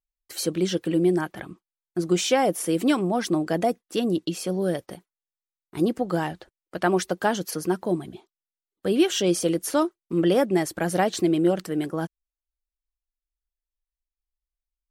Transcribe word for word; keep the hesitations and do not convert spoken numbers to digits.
все ближе к иллюминаторам. Сгущается, и в нем можно угадать тени и силуэты. Они пугают, потому что кажутся знакомыми. Появившееся лицо, бледное, с прозрачными мертвыми глазами.